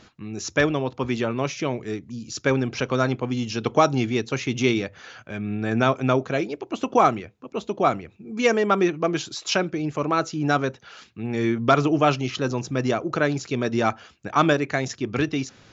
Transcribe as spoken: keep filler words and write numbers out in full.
z pełną odpowiedzialnością i z pełnym przekonaniem powiedzieć, że dokładnie wie, co się dzieje na, na Ukrainie, po prostu kłamie. Po prostu kłamie. Wiemy, mamy, mamy strzępy informacji i nawet bardzo uważnie śledząc media ukraińskie, media amerykańskie, brytyjskie,